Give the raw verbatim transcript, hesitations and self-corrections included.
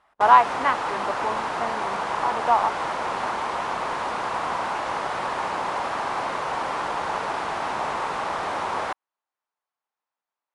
but I snapped him before he turned and started off.